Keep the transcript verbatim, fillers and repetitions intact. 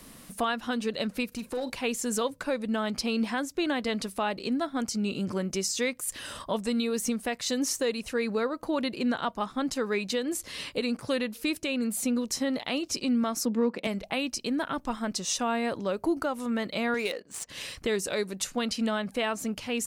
five hundred fifty-four cases of COVID nineteen has been identified in the Hunter New England districts. Of the newest infections, thirty-three were recorded in the Upper Hunter regions. It included fifteen in Singleton, eight in Muswellbrook and eight in the Upper Hunter Shire local government areas. There is over twenty-nine thousand cases